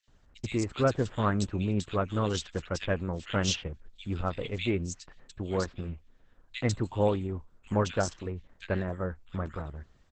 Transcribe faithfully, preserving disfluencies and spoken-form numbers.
It is gratifying to me to acknowledge the fraternal friendship you have evinced towards me, and to call you, more justly than ever, my brother.